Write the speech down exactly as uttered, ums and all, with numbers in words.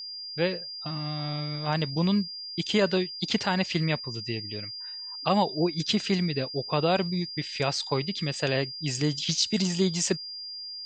Ve eee, hani bunun iki ya da iki tane film yapıldı diye biliyorum. Ama o iki filmi de o kadar büyük bir fiyaskoydu ki mesela izleyici hiçbir izleyicisi